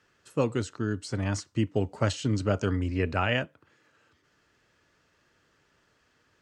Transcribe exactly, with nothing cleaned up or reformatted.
focus groups and ask people questions about their media diet.